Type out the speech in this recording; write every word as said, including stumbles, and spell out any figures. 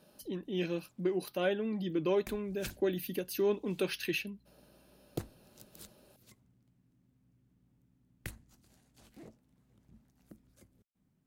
in ihrer Beurteilung die Bedeutung der Qualifikation unterstrichen.